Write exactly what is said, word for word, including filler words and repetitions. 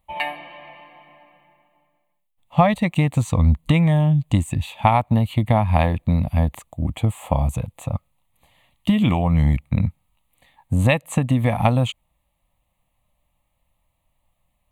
Heute geht es um Dinge, die sich hartnäckiger halten als gute Vorsätze. Die Lohnmythen. Sätze, die wir alle